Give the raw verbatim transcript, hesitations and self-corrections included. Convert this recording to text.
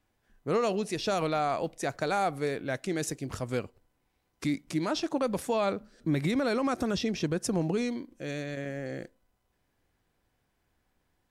ולא לרוץ ישר לאופציה הקלה ולהקים עסק עם חבר. כי, כי מה שקורה בפועל, מגיעים אליי לא מעט אנשים שבעצם אומרים, אה,